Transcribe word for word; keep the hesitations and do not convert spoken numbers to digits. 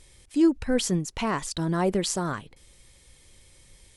Few persons passed on either side.